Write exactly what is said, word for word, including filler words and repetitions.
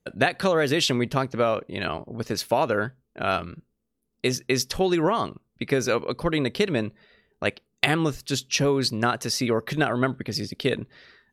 that colorization we talked about, you know, with his father, um, is is totally wrong because uh, according to Kidman, like Amleth just chose not to see or could not remember because he's a kid,